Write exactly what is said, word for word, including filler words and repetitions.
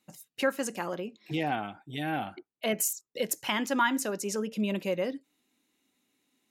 pure physicality. Yeah, yeah. It's it's pantomime, so it's easily communicated.